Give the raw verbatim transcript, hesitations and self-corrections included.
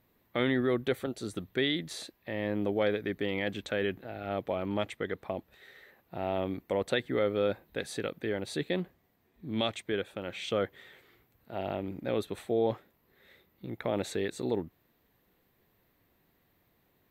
Only real difference is the beads and the way that they're being agitated uh, by a much bigger pump. Um, but I'll take you over that setup there in a second. Much better finish. So um, that was before. You can kind of see it's a little